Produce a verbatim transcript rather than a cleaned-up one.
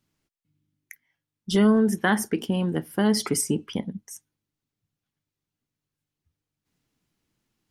Jones thus became the first recipient.